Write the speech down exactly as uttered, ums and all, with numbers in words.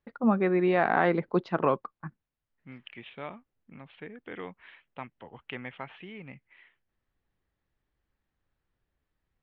Es como que diría, ah, él escucha rock. Mm, quizá, no sé, pero tampoco es que me fascine.